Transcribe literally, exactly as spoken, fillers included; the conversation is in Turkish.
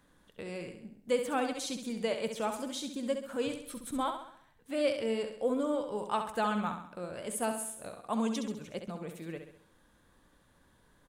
e, detaylı bir şekilde, etraflı bir şekilde kayıt tutma ve e, onu aktarma. E, esas e, amacı budur etnografi üretimi.